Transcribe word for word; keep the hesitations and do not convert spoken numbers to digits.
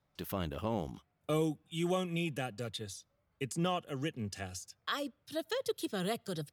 to find a home. Oh, you won't need that, Duchess. It's not a written test. I prefer to keep a record of